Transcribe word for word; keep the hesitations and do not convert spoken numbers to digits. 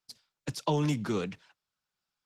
It's only good.